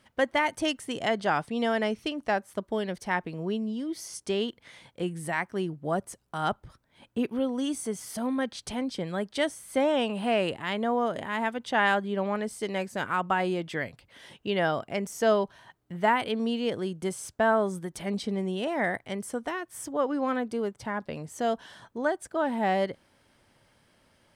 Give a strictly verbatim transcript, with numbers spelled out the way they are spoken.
But that takes the edge off, you know, and I think that's the point of tapping. When you state exactly what's up, it releases so much tension. Like just saying, hey, I know I have a child. You don't want to sit next to me. I'll buy you a drink, you know, and so that immediately dispels the tension in the air. And so that's what we want to do with tapping. So let's go ahead